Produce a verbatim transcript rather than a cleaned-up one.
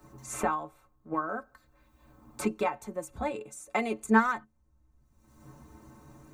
self-work to get to this place. And it's not